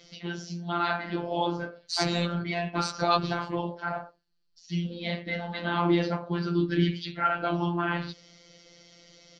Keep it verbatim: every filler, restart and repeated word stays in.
assim maravilhosa, achando minha mascada já falou, cara, sim, é fenomenal, e essa coisa do drift, cara, dá uma mais.